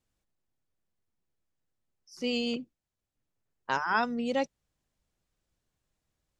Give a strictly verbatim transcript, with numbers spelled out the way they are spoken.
Sí. Ah, mira.